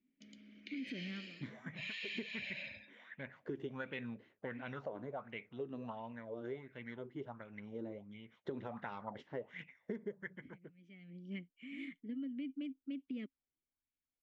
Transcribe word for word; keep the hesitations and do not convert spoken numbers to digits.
ไม่สวยงามเหรอ? เนี่ย คือทิ้งไว้เป็น เป็นอนุสรณ์ให้กับเด็กรุ่นน้อง ๆ ไงว่า เฮ้ย เคยมีรุ่นพี่ทำแบบนี้ อะไรอย่างงี้ จงทำตาม อ้าว ไม่ใช่ อา ไม่ใช่ ๆ แล้วมันไม่ ไม่ ไม่เตรียม